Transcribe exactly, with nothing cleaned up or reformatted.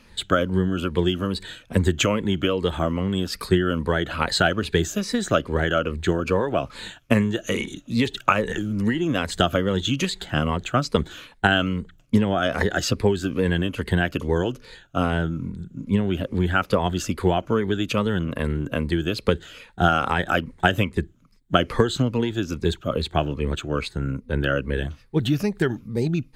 spread rumors or believe rumors, and to jointly build a harmonious, clear and bright high cyberspace. This is like right out of George Orwell. And uh, just I, reading that stuff, I realized you just cannot trust them. Um, you know, I, I suppose in an interconnected world, um, you know, we ha- we have to obviously cooperate with each other and, and, and do this. But uh, I, I I think that my personal belief is that this pro- is probably much worse than, than they're admitting. Well, do you think there may be